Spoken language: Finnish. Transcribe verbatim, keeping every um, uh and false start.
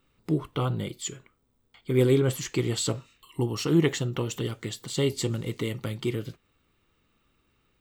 puhtaan neitsyen. Ja vielä ilmestyskirjassa luvussa yhdeksäntoista jakeesta seitsemän eteenpäin kirjoitetaan: